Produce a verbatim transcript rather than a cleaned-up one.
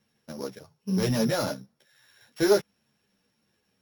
거죠. 음. 왜냐면 저희가